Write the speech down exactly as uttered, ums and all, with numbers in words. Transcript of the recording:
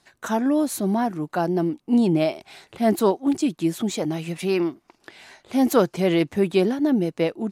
Carlos Somaruka nam nine lenzo unji gi sungshe na yuprim. Lenzo tere pyoge lana mebe